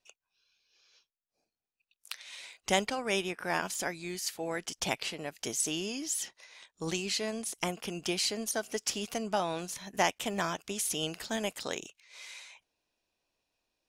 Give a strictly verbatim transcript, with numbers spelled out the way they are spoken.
Dental radiographs are used for detection of disease, lesions, and conditions of the teeth and bones that cannot be seen clinically.